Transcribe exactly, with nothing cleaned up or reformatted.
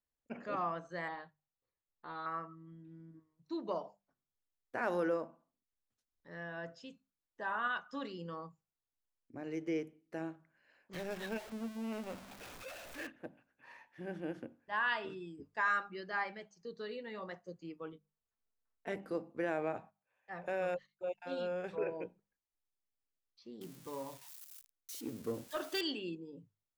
cose, um, tubo, Tavolo, eh, città, Torino, maledetta. dai, cambio, dai, metti tu Torino, io metto Tivoli, Ecco, brava. ecco, Eh, eh, cibo, cibo, cibo. tortellini,